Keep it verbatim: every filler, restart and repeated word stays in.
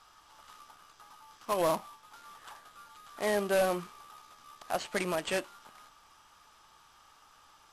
Oh well. And, um, that's pretty much it.